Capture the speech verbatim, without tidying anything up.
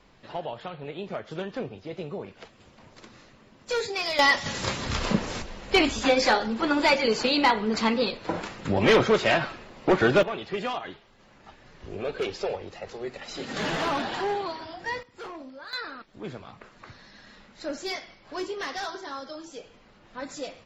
淘宝商城的英特尔至尊正品机订购一个。就是那个人。对不起，先生，你不能在这里随意买我们的产品。我没有收钱，我只是在帮你推销而已。你们可以送我一台作为感谢。老公，我们该走了。为什么？首先，我已经买到了我想要的东西，而且